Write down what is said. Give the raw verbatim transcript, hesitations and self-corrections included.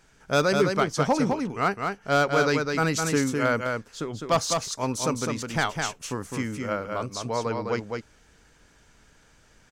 Uh, they, uh, moved they moved back, back to Hollywood, Hollywood right? right? Uh, where, uh, they where they managed, managed to uh, um, sort of sort busk, busk on somebody's, somebody's couch, couch for a few, few uh, months, months while they were waiting.